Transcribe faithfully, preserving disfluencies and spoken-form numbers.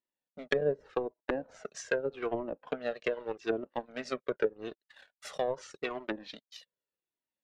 Beresford perse sert durant la Première Guerre mondiale en Mésopotamie, France et en Belgique.